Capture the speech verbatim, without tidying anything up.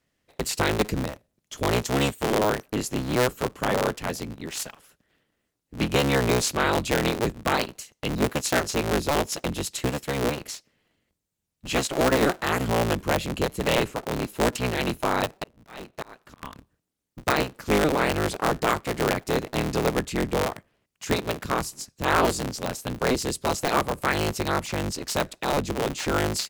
It's time to commit. twenty twenty-four is the year for prioritizing yourself. Begin your new smile journey with Byte, and you could start seeing results in just two to three weeks. Just order your at-home impression kit today for only fourteen ninety-five at byte dot com. Byte clear aligners are doctor-directed and delivered to your door. Treatment costs thousands less than braces, plus they offer financing options, accept eligible insurance,